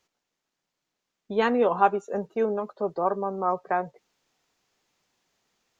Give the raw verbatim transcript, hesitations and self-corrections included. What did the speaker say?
Janjo havis en tiu nokto dormon maltrankvilan.